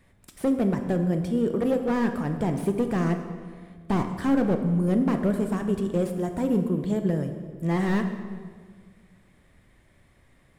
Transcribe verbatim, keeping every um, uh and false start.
ซึ่งเป็นบัตรเติมเงินที่เรียกว่าขอนแก่นซิตี้การ์ดแต่เข้าระบบเหมือนบัตรรถไฟฟ้า บี ที เอส และใต้ดินกรุงเทพเลยนะคะ